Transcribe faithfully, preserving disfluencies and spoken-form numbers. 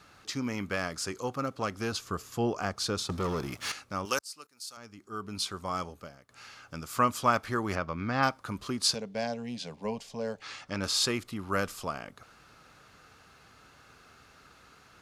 Two main bags. They open up like this for full accessibility. Now let's look inside the Urban Survival bag. In the front flap here we have a map, complete set of batteries, a road flare, and a safety red flag.